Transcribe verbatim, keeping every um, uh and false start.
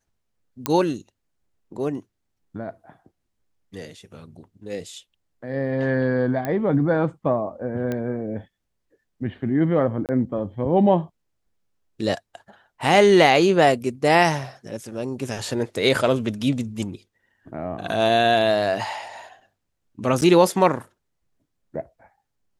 جول. جون. لا. ماشي بقى جول ماشي. آه لعيبك ده يا اسطى آه مش في اليوفي ولا في الانتر، في روما؟ لا. هل لعيبك ده لازم انجز عشان انت ايه خلاص بتجيب الدنيا. اه. آه... برازيلي واسمر. لا.